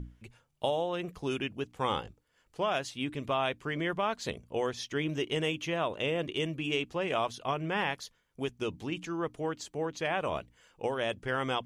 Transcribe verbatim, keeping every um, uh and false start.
all included with Prime. Plus, you can buy Premier Boxing or stream the N H L and N B A playoffs on Max with the Bleacher Report Sports add-on or add Paramount